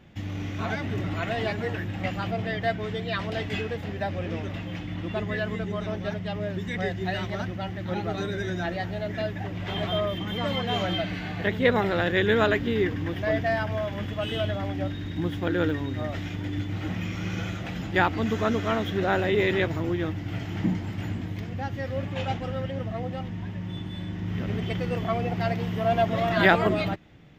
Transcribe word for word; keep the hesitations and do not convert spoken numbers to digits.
प्रशासन के यहाँ कहे कि आम लगे किसी गोटे सुविधा कर दुकान बजार गोटे कर जेन दुकान कर किए भांगला रेलवे वाला की म्यूनिसिपालिटी वाले भांगुन म्यूनिसिपालिटी वाले भांगुन अपन दुकान दुकान सुविधा है ये एरिया भांगुन सुविधा से रोड चौड़ा करबे बोली भांगुन केते दूर भांगुन काण के जना ना पड़ो